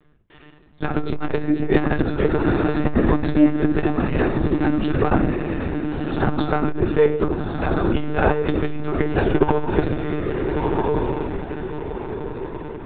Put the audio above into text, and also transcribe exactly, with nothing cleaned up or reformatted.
La última lesbiana es de conscientes de manera sustantiva, usando el efecto, la unidad del delito que les llevó, que se